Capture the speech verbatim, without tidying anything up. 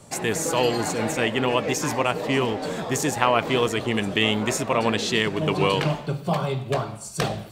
their souls and say, you know what, this is what I feel, this is how I feel as a human being, this is what I want to share with the world.